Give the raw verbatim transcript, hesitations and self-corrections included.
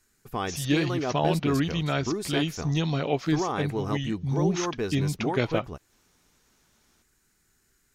Here he found a really nice place near my office and we moved in together.